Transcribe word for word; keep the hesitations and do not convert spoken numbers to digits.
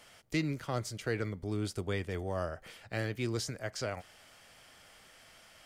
didn't concentrate on the blues the way they were. And if you listen to Exile